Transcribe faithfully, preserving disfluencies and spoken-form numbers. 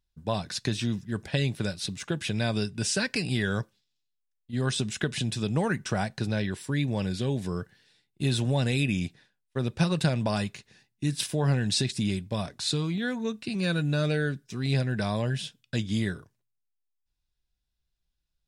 bucks because you you're paying for that subscription. Now the the second year, your subscription to the Nordic Track, because now your free one is over, is one hundred eighty dollars. For the Peloton bike, it's four hundred sixty-eight bucks. So you're looking at another three hundred dollars a year.